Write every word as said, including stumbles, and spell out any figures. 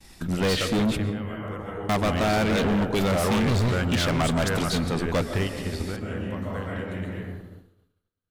Gresham, Avatar, alguma coisa assim, e chamar mais trezentos ou quatrocentos.